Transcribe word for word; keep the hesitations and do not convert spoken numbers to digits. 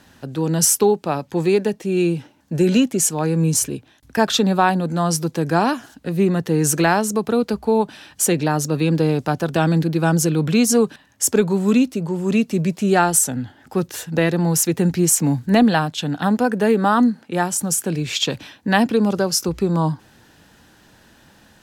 do nastopa povedati, deliti svoje misli. Kakšen je vajen odnos do tega? Vi imate z glasbo prav tako, saj glasba vem, da je pater Damjan tudi vam zelo blizu, spregovoriti, govoriti, biti jasen, kot beremo v Svetem pismu. Ne mlačen, ampak da imam jasno stališče. Najprej morda vstopimo